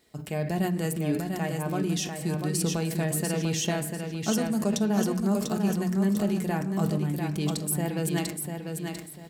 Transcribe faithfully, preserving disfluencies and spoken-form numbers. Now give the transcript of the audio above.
kell berendezniük kályhával és fürdőszobai felszereléssel. Azoknak a családoknak, akiknek nem telik rá, adománygyűjtést szerveznek.